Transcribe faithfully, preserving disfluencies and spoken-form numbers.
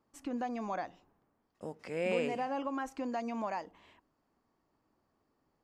que un daño moral. Ok. Vulnerar algo más que un daño moral.